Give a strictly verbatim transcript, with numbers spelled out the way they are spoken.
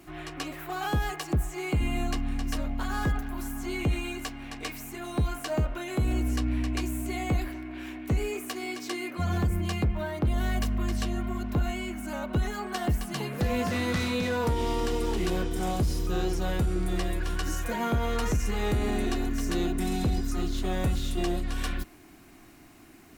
Не хватит сил все отпустить и все забыть. Из всех тысячи глаз не понять, почему твоих забыл навсегда. Увидев ее, я просто замер. Стало сердце биться чаще.